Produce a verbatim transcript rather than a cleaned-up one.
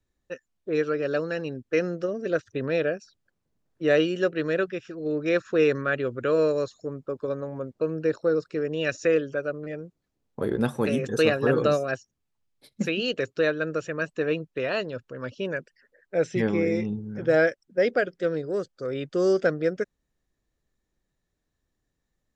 eh, regalado una Nintendo de las primeras. Y ahí lo primero que jugué fue Mario Bros. Junto con un montón de juegos que venía, Zelda también. Oye, una Te joyita estoy esos hablando, juegos. as- sí, te estoy hablando hace más de veinte años, pues imagínate. Así Qué que bueno. de, de ahí partió mi gusto. ¿Y tú también te